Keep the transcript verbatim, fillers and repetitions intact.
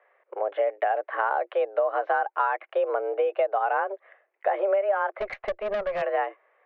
मुझे डर था कि दो हज़ार आठ की मंदी के दौरान कहीं मेरी आर्थिक स्थिति न बिगड़ जाए।